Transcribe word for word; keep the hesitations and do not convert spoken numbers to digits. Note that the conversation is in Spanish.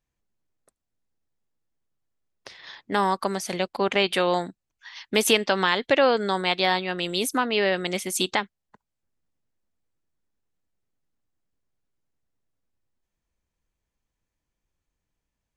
No, ¿cómo se le ocurre? Yo me siento mal, pero no me haría daño a mí misma. Mi bebé me necesita.